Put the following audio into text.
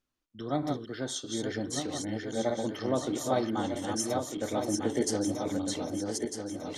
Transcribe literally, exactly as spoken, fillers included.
Durante il processo di recensione verrà controllato il file manifest per la completezza dell'informazione.